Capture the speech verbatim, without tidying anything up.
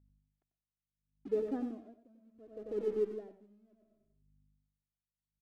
Ɖeka nɔ etɔ̃ ƒe teƒeɖoɖo bla dzi.